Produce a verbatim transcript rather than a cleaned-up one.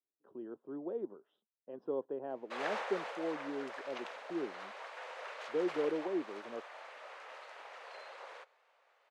clear through waivers. And so if they have less than four years of experience, they go to waivers and are